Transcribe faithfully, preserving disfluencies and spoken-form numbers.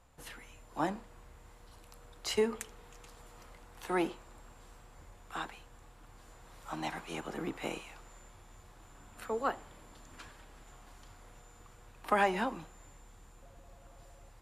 Three. One, two, three. Bobby, I'll never be able to repay you. For what? For how you helped me.